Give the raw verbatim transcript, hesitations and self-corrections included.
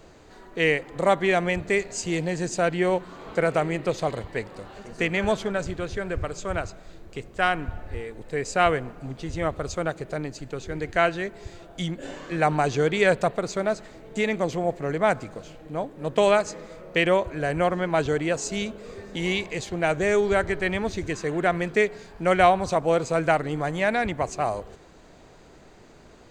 eh, rápidamente si es necesario tratamientos al respecto. Tenemos una situación de personas que están, eh, ustedes saben, muchísimas personas que están en situación de calle y la mayoría de estas personas tienen consumos problemáticos, ¿no? No todas, pero la enorme mayoría sí, y es una deuda que tenemos y que seguramente no la vamos a poder saldar ni mañana ni pasado.